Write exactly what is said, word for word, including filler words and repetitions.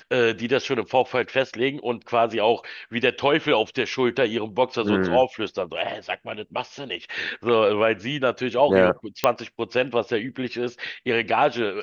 äh, die das schon im Vorfeld festlegen und quasi auch wie der Teufel auf der Schulter ihrem Boxer so ins Ohr Mhm. flüstern, so, äh, sag mal, das machst du nicht. So, weil sie natürlich auch ihre Ja. zwanzig Prozent, was ja üblich ist, ihre Gage